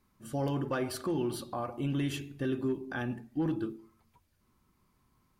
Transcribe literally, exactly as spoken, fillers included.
Followed by schools are English, Telugu and Urdu.